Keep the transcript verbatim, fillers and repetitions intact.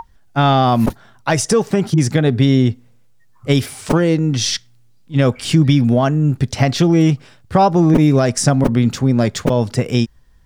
Um, I still think he's going to be a fringe, you know, Q B one potentially, probably like somewhere between like twelve to eight